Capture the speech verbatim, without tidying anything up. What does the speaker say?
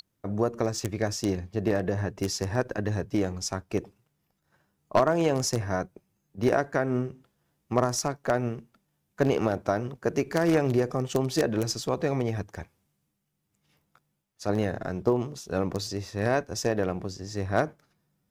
buat klasifikasi ya. Jadi ada hati sehat, ada hati yang sakit. Orang yang sehat, dia akan merasakan kenikmatan ketika yang dia konsumsi adalah sesuatu yang menyehatkan. Misalnya, antum dalam posisi sehat, saya dalam posisi sehat,